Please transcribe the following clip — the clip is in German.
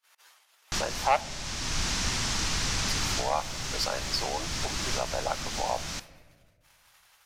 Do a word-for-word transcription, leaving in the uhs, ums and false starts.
Sein Vater hat zuvor für seinen Sohn um Isabella geworben.